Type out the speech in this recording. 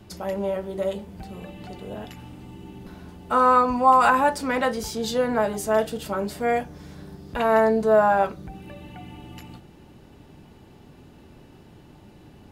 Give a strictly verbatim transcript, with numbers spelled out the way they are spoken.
Inspire me every day to, to do that. Um, well, I had to make a decision. I decided to transfer, and uh,